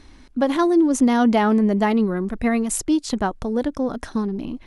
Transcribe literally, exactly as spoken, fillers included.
But Helen was now down in the dining room preparing a speech about political economy.